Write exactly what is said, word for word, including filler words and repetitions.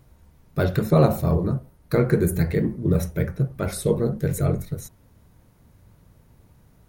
Pel que fa a la fauna, cal que destaquem un aspecte per sobre dels altres.